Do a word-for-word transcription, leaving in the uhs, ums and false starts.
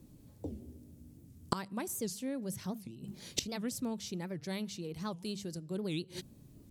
I, my sister was healthy. She never smoked. She never drank. She ate healthy. She was a good weight.